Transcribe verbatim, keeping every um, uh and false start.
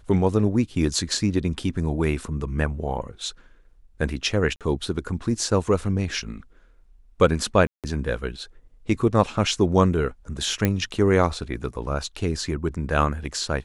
For more than a week he had succeeded in keeping away from the memoirs, and he cherished hopes of a complete self-reformation. But in spite of his endeavors, he could not hush the wonder and the strange curiosity that the last case he had written down had excited.